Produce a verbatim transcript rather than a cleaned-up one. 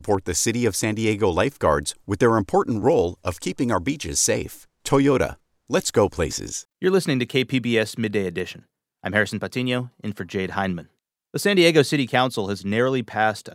Support the City of San Diego lifeguards with their important role of keeping our beaches safe. Toyota, let's go places. You're listening to K P B S Midday Edition. I'm Harrison Patino, in for Jade Hindman. The San Diego City Council has narrowly passed a